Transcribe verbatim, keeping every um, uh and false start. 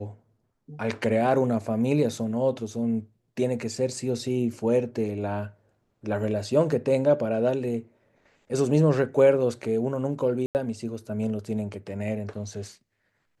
al crear una familia son otros, son, tiene que ser sí o sí fuerte la, la relación que tenga para darle esos mismos recuerdos que uno nunca olvida, mis hijos también los tienen que tener. Entonces,